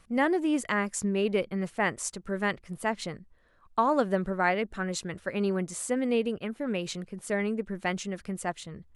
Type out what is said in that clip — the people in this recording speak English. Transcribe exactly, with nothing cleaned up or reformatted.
None of these acts made it an offense to prevent conception. All of them provided punishment for anyone disseminating information concerning the prevention of conception.